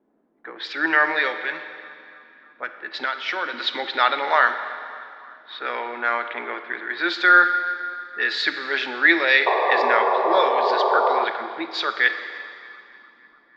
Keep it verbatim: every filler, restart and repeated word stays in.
Goes through normally open, but it's not shorted. The smoke's not an alarm. So now it can go through the resistor. This supervision relay is now closed. This purple is a complete circuit.